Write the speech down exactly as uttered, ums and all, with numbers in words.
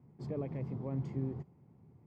It's got like, I think, one, two,